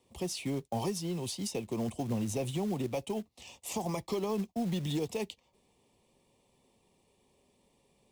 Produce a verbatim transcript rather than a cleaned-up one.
précieux, en résine aussi, celles que l'on trouve dans les avions ou les bateaux, format colonne ou bibliothèque.